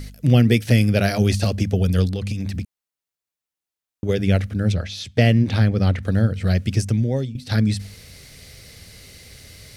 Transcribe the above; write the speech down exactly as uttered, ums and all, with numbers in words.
one big thing that I always tell people when they're looking to be where the entrepreneurs are, spend time with entrepreneurs, right? Because the more you, time you